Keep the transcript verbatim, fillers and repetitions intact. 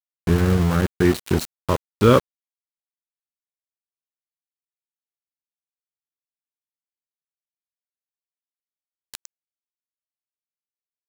and my face just pops up.